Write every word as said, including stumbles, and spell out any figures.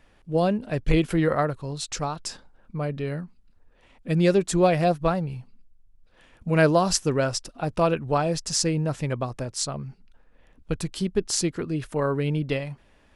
One I paid for your articles, Trot, my dear, and the other two I have by me. When I lost the rest, I thought it wise to say nothing about that sum, but to keep it secretly for a rainy day.